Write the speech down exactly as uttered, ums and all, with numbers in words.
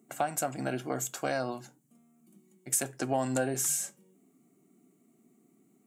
find something that is worth twelve, except the one that is